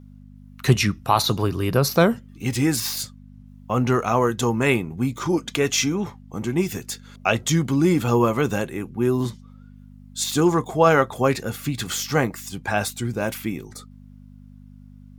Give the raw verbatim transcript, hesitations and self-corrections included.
Could you possibly lead us there? It is under our domain. We could get you underneath it. I do believe, however, that it will still require quite a feat of strength to pass through that field.